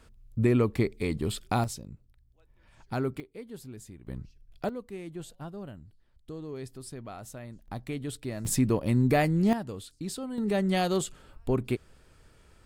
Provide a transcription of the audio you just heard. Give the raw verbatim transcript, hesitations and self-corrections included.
de lo que ellos hacen, a lo que ellos les sirven, a lo que ellos adoran. Todo esto se basa en aquellos que han sido engañados y son engañados porque